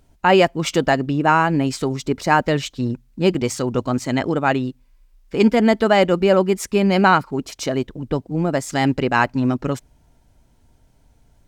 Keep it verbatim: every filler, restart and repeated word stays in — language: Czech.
A jak už to tak bývá, nejsou vždy přátelští, někdy jsou dokonce neurvalí. V internetové době logicky nemá chuť čelit útokům ve svém privátním prostoru.